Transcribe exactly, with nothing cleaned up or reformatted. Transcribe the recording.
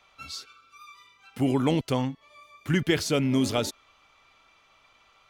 Pour longtemps, plus personne n'osera